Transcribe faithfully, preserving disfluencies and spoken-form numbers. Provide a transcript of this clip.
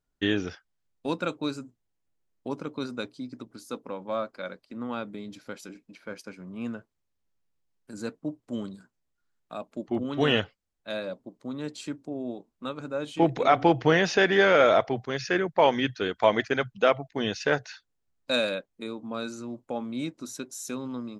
Beleza. Outra coisa, outra coisa daqui que tu precisa provar, cara, que não é bem de festa, de festa junina, mas é pupunha. A pupunha Pupunha? é, a pupunha é tipo, na verdade, Pupu- A eu pupunha seria, a pupunha seria o palmito. O palmito ainda dá pupunha, certo? é, eu, mas o palmito, se, se eu não me